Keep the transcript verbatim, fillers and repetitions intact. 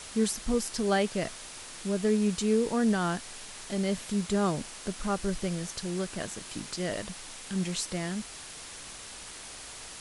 You're supposed to like it, whether you do or not, and if you don't, the proper thing is to look as if you did. Understand?